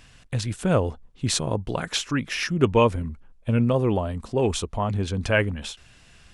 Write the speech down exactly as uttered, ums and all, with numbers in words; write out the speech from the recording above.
As he fell, he saw a black streak shoot above him and another line close upon his antagonist.